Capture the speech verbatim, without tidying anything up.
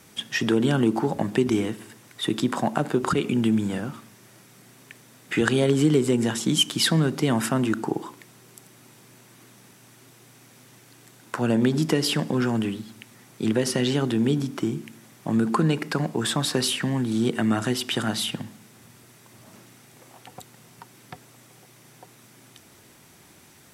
Je dois lire le cours en P D F, ce qui prend à peu près une demi-heure, puis réaliser les exercices qui sont notés en fin du cours. Pour la méditation aujourd'hui, il va s'agir de méditer en me connectant aux sensations liées à ma respiration.